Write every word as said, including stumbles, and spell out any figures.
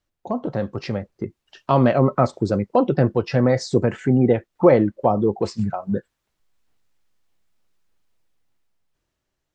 Quanto tempo ci metti? Ah, me- ah, scusami, quanto tempo ci hai messo per finire quel quadro così grande?